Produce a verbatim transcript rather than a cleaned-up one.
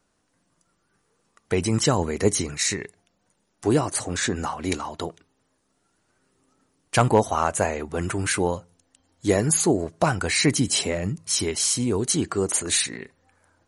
北京教委的警示：不要从事脑力劳动。张国华在文中说，严肃半个世纪前写《西游记》歌词时，